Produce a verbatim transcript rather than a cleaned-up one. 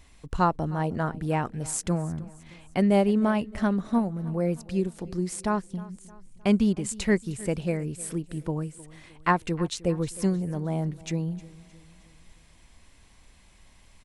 Papa might not be out in the storm, and that he might come home and wear his beautiful blue stockings, and eat his turkey, said Harry's sleepy voice, after which they were soon in the land of dreams.